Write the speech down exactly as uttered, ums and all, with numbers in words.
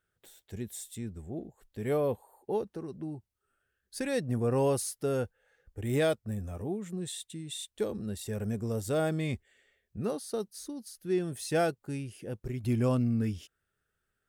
тридцати двух-трех от роду, среднего роста, приятной наружности, с темно-серыми глазами, но с отсутствием всякой определенной